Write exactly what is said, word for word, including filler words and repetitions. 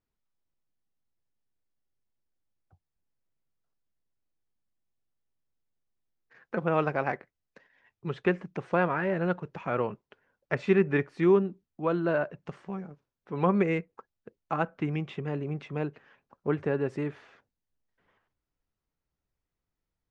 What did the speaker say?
طب انا اقول لك على حاجه. مشكله الطفايه معايا ان انا كنت حيران اشيل الدركسيون ولا الطفايه. فالمهم ايه، قعدت يمين شمال يمين شمال. قلت يا ده سيف.